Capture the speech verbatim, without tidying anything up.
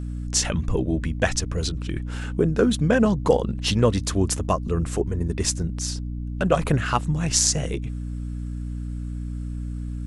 temper will be better presently. When those men are gone," she nodded towards the butler and footmen in the distance, "and I can have my say."